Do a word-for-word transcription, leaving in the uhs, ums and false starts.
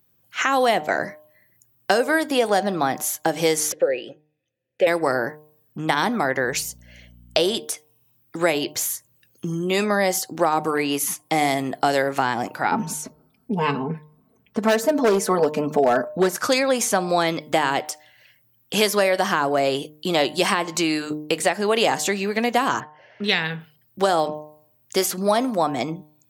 However, over the eleven months of his spree, there were nine murders, eight rapes, numerous robberies, and other violent crimes. Wow. The person police were looking for was clearly someone that his way or the highway, you know, you had to do exactly what he asked or you were going to die. Yeah. Well, this one woman